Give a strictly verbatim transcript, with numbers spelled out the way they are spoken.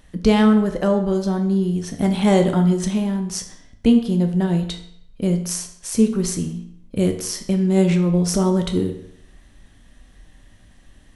down with elbows on knees and head on his hands, thinking of night, its secrecy, its immeasurable solitude.